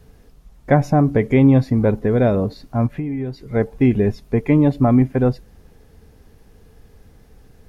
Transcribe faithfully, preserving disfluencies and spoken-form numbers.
Cazan pequeños invertebrados, anfibios, reptiles, pequeños mamíferos